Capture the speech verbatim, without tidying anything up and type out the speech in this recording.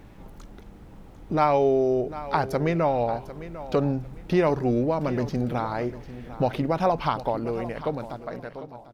เราอาจจะไม่รอจนที่เรารู้ว่ามันเป็นชิ้นร้ายหมอคิดว่าถ้าเราผ่าก่อนเลยเนี่ยก็เหมือนตัดไปตั้งแต่ต้น